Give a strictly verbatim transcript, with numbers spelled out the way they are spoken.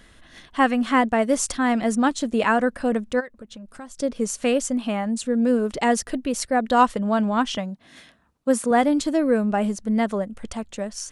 Having had by this time as much of the outer coat of dirt which encrusted his face and hands removed as could be scrubbed off in one washing, was led into the room by his benevolent protectress.